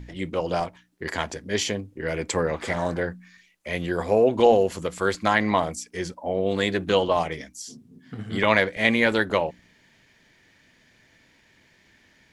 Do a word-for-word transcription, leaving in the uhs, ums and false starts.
You build out your content mission, your editorial calendar, and your whole goal for the first nine months is only to build audience. Mm-hmm. You don't have any other goal.